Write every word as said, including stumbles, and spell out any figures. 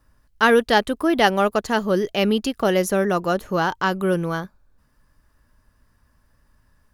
আৰু তাতোকৈ ডাঙৰ কথা হল এমিতি কলেজৰ লগত হোৱা আগৰণুৱা